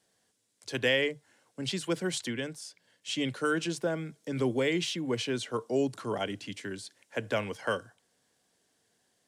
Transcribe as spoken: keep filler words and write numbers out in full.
Today, when she's with her students, she encourages them in the way she wishes her old karate teachers had done with her.